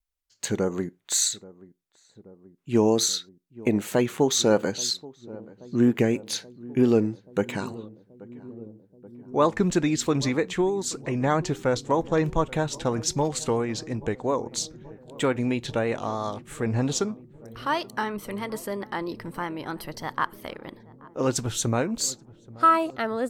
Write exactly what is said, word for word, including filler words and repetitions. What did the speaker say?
to the roots. Yours, in faithful service, Rugate Ulan Bakal. Welcome to These Flimsy Rituals, a narrative-first role-playing podcast telling small stories in big worlds. Joining me today are Thryn Henderson. Hi, I'm Thryn Henderson, and you can find me on Twitter at Thayrin. Elizabeth Simones. Hi, I'm Elizabeth